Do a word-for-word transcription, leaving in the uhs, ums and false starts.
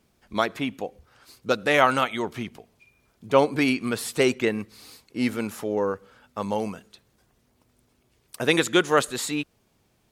my people, but they are not your people. Don't be mistaken even for a moment. I think it's good for us to see